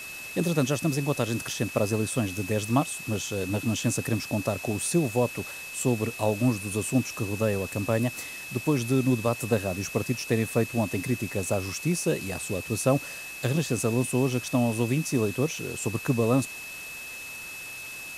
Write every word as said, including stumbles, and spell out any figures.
Entretanto, já estamos em contagem decrescente para as eleições de dez de março, mas na Renascença queremos contar com o seu voto sobre alguns dos assuntos que rodeiam a campanha. Depois de, no debate da rádio, os partidos terem feito ontem críticas à Justiça e à sua atuação, a Renascença lançou hoje a questão aos ouvintes e eleitores sobre que balanço